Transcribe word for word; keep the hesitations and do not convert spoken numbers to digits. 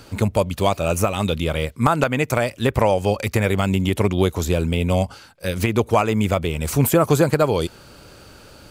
anche un po' abituata da Zalando a dire mandamene tre, le provo e te ne rimandi indietro due, così almeno eh, vedo quale mi va bene. Funziona così anche da voi?